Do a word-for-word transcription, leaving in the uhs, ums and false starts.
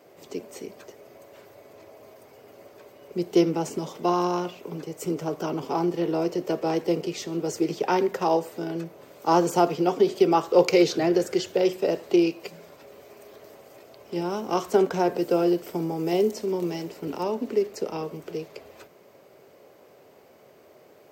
sieht. Mit dem, was noch war. Und jetzt sind halt da noch andere Leute dabei, denke ich schon, was will ich einkaufen? Ah, das habe ich noch nicht gemacht. Okay, schnell das Gespräch fertig. Ja, Achtsamkeit bedeutet von Moment zu Moment, von Augenblick zu Augenblick